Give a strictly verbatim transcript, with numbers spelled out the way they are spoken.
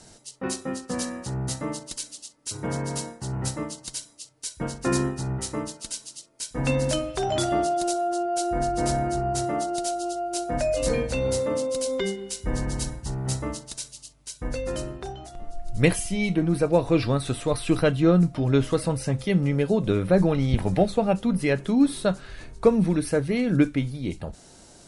Merci de nous avoir rejoints ce soir sur Radion pour le soixante-cinquième numéro de Wagon Livre. Bonsoir à toutes et à tous. Comme vous le savez, le pays est en